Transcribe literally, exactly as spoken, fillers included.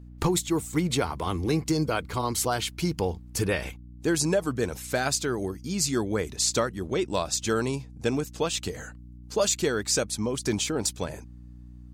Post your free job on linkedin dot com slash people today. There's never been a faster or easier way to start your weight loss journey than with PlushCare. PlushCare accepts most insurance plans.